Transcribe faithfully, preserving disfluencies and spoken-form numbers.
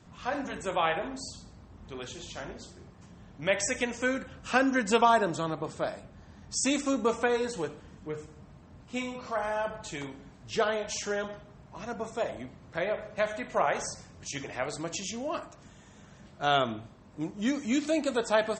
hundreds of items, delicious Chinese food. Mexican food, hundreds of items on a buffet. Seafood buffets with, with king crab to giant shrimp on a buffet. You pay a hefty price, but you can have as much as you want. Um, you, you think of the type of